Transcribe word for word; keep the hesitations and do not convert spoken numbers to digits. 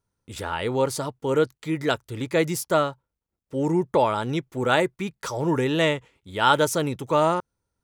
ह्याय वर्सा परत कीड लागतली काय दिसता. पोरूं टोळांनी पुराय पीक खावन उडयल्लें याद आसा न्ही तुका?